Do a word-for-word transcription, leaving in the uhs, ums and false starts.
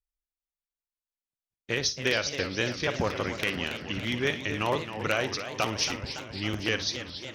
Es de ascendencia puertorriqueña y vive en Old Bridge Township, New Jersey.